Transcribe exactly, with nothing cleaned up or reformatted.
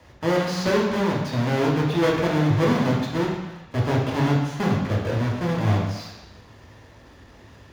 I am so glad to know that you are coming home next week that I cannot think of anything else.